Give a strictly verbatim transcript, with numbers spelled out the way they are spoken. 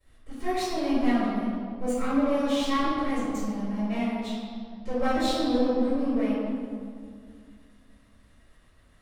The first thing I found in it was Armadale's shabby present to me on my marriage, the rubbishy little ruby ring.